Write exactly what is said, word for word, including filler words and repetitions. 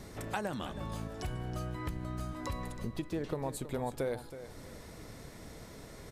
à la main. Une petite télécommande supplémentaire.